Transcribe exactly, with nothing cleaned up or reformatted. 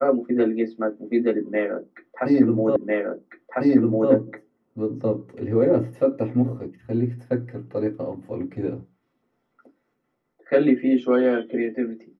آه، مفيدة لجسمك، مفيدة لدماغك، اي تحسن مود بالضبط. دماغك، اي تحسن بالضبط. مودك. بالضبط، الهوايات تفتح مخك، تخليك تفكر بطريقة أفضل وكذا. تخلي فيه شوية كرياتيفيتي.